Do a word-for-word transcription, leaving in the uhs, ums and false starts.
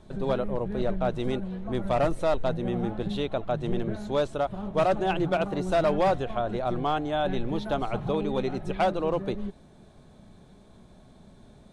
الدول الأوروبية القادمين من فرنسا، القادمين من بلجيكا، القادمين من سويسرا، وأردنا يعني بعث رسالة واضحة لألمانيا، للمجتمع الدولي وللاتحاد الأوروبي